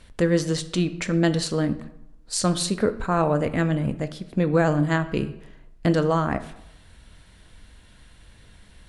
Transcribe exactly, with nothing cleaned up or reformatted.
There is this deep, tremendous link, some secret power they emanate that keeps me well and happy and alive.